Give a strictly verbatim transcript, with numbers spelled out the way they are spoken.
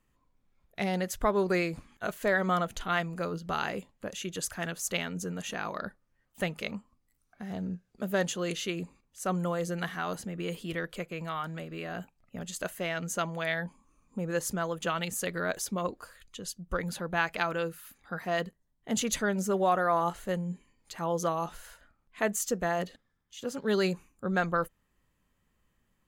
And it's probably a fair amount of time goes by that she just kind of stands in the shower thinking. And eventually she, some noise in the house, maybe a heater kicking on, maybe a, you know, just a fan somewhere. Maybe the smell of Johnny's cigarette smoke just brings her back out of her head. And she turns the water off and towels off, heads to bed. She doesn't really remember.